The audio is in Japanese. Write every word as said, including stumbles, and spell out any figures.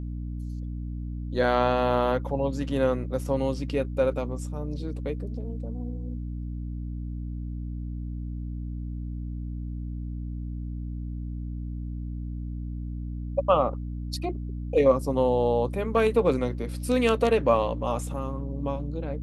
いやー、この時期なんだ、その時期やったら多分さんじゅうとかいくんじゃないかな。まあ、チケットはその、転売とかじゃなくて、普通に当たれば、まあさんまんぐらい。